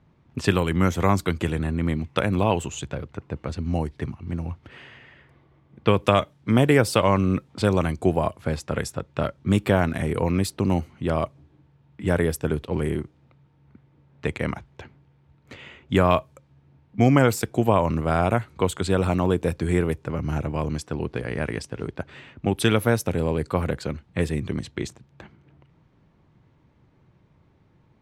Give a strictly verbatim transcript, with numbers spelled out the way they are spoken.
Sillä oli myös ranskankielinen nimi, mutta en lausu sitä, jotta ette pääse moittimaan minua. Tuota, mediassa on sellainen kuva festarista, että mikään ei onnistunut ja järjestelyt oli tekemättä. Ja mun mielestä se kuva on väärä, koska siellähän oli tehty hirvittävä määrä valmisteluita ja järjestelyitä, mutta sillä festarilla oli kahdeksan esiintymispistettä.